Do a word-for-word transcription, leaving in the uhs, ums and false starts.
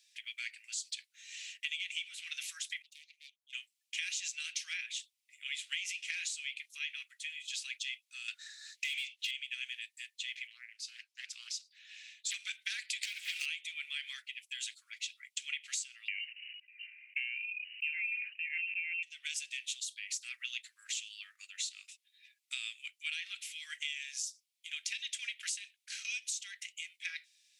to go back and listen to. And again, he was one of the first people talking about, you know, cash is not trash. You know, he's raising cash so he can find opportunities, just like J, uh, Davey, Jamie Dimon at, at J P Morgan. So that's awesome. So but back to kind of what I do in my market if there's a correction, right? twenty percent or in the residential space, not really commercial or other stuff. Um, what, what I look for is, you know, ten to twenty percent could start to impact